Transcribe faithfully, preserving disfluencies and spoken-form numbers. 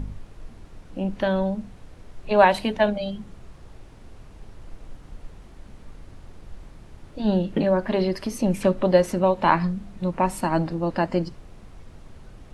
Então, eu acho que também, sim, eu acredito que sim. Se eu pudesse voltar no passado, voltar a ter